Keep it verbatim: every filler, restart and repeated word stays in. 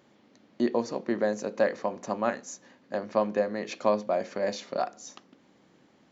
it also prevents attacks from termites and from damage caused by flash floods